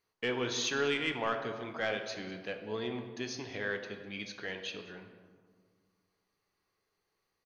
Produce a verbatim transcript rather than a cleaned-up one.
It was surely a mark of ingratitude that William disinherited Meade's grandchildren.